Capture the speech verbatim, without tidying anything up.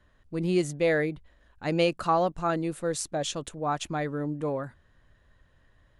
When he is buried, I may call upon you for a special to watch my room door.